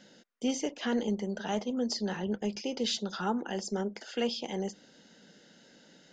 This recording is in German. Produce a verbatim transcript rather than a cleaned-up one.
Diese kann in den dreidimensionalen euklidischen Raum als Mantelfläche eines